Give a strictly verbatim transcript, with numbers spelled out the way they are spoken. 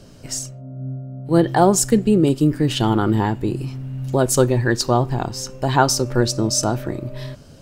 What else could be making Krishan unhappy? Let's look at her twelfth house, the house of personal suffering.